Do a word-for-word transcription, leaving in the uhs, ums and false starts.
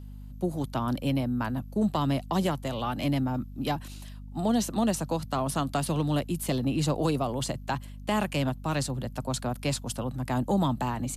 puhutaan enemmän, kumpaa me ajatellaan enemmän. Ja monessa, monessa kohtaa on saanut, tai se on ollut mulle itselleni iso oivallus, että tärkeimmät parisuhdetta koskevat keskustelut mä käyn oman pääni